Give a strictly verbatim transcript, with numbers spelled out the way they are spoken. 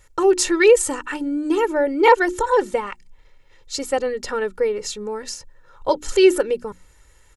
Oh, Teresa, I never, never thought of that, she said in a tone of greatest remorse. Oh, please let me go.